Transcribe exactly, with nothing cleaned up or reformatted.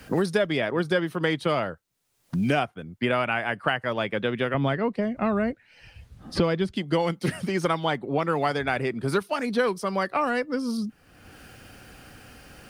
Where's Debbie at? Where's Debbie from H R? Nothing. You know, and I, I crack a like a Debbie joke. I'm like, okay, all right. So I just keep going through these, and I'm like wondering why they're not hitting because they're funny jokes. I'm like, all right, this is.